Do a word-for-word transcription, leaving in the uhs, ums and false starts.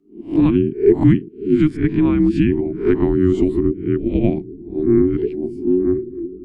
かなりエグい、技術的な エムシー が、が優勝するっていうことが、うん、出てきます。うん